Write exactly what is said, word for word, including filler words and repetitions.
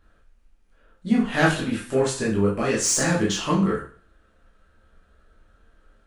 You have to be forced into it by a savage hunger.